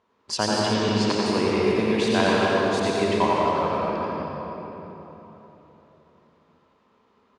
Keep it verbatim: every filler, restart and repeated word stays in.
simultaneously played a fingerstyle acoustic guitar.